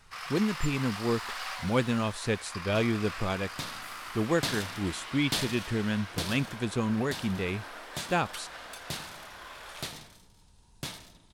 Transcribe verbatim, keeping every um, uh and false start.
When the pain of work more than offsets the value of the product, the worker, who is free to determine the length of his own working day, stops.